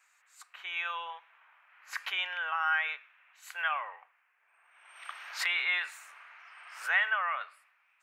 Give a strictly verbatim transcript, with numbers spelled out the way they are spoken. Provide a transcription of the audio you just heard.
skill, skin like snow. She is generous